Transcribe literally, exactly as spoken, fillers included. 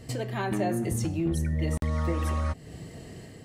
to the contest is to use this filter.